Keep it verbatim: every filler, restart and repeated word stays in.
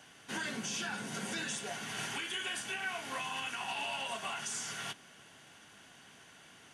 Bring Chef to finish that. We do this now, Ron. All of us.